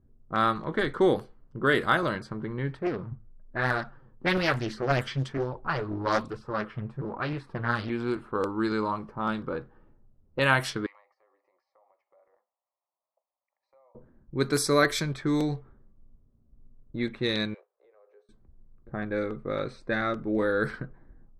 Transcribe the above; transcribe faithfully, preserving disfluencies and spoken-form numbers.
Um, okay, cool. Great. I learned something new too. Uh, then we have the selection tool. I love the selection tool. I used to not use it for a really long time, but it actually makes everything so much better. So with the selection tool, you can, you know, just kind of uh, stab where